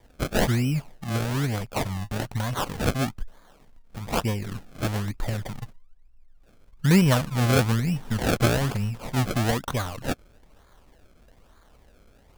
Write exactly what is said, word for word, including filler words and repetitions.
She very like some black monster asleep, and slowly, very panting. Moonlight was over me, and stars and fleecy white clouds.